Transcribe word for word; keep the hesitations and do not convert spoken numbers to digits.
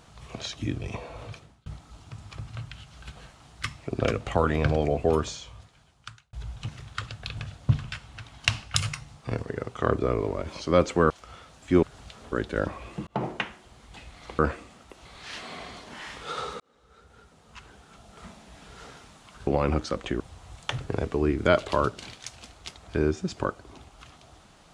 Excuse me. Good night of partying, I'm a little hoarse. There we go, carbs out of the way. So that's where fuel right there. The line hooks up to, and I believe that part is this part.